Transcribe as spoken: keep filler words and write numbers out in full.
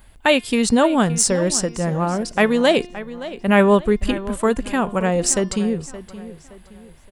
I accuse no one, sir, said Danglars. I relate, and I will repeat before the count what I have said to you.